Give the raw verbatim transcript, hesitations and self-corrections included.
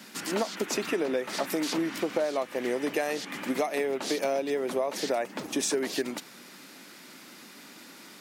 Not particularly. I think we prepare like any other game. We got here a bit earlier as well today, just so we can